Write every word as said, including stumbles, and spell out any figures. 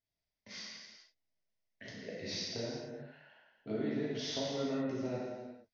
Ya işte öyle. Son dönemde zaten